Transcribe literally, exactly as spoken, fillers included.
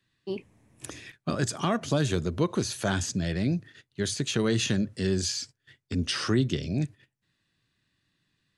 Well, it's our pleasure. The book was fascinating. Your situation is intriguing.